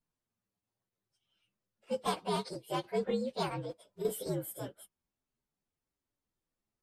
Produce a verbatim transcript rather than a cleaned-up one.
Put that back exactly where you found it, this instant.